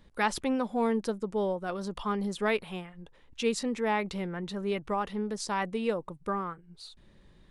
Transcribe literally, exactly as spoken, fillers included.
Grasping the horns of the bull that was upon his right hand, Jason dragged him until he had brought him beside the yoke of bronze.